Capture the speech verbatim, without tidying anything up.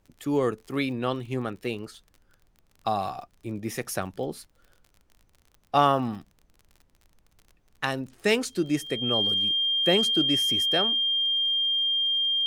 two or three non-human things uh, in these examples. Um, and thanks to this technology, thanks to this system,